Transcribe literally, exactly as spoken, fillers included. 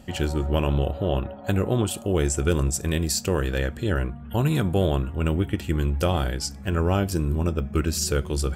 creatures with one or more horn, and are almost always the villains in any story they appear in. Oni are born when a wicked human dies and arrives in one of the Buddhist circles of